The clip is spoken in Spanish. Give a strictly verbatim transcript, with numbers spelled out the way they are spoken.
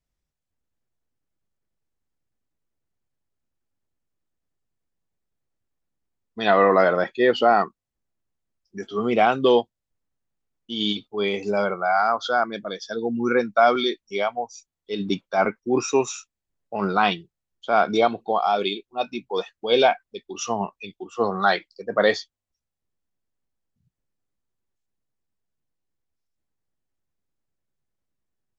Mira, bro, la verdad es que, o sea, yo estuve mirando y pues la verdad, o sea, me parece algo muy rentable, digamos, el dictar cursos online. O sea, digamos, co- abrir una tipo de escuela de cursos, en cursos online. ¿Qué te parece?